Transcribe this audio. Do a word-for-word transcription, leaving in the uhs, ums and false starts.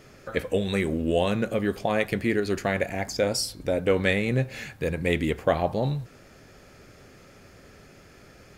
If only one of your client computers are trying to access that domain, then it may be a problem.